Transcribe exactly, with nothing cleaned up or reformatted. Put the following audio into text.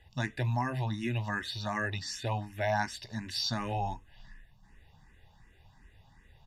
like the Marvel universe is already so vast and so